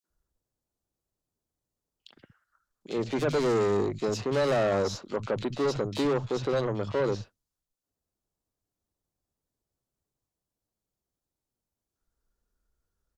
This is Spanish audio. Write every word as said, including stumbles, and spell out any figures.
Y fíjate que, que encima las, los capítulos antiguos pues eran los mejores.